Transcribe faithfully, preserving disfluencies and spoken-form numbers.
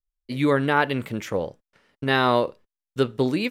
you are not in control. Now, the belief